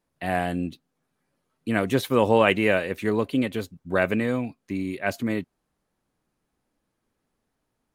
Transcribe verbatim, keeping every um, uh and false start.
And, you know, just for the whole idea, if you're looking at just revenue, the estimated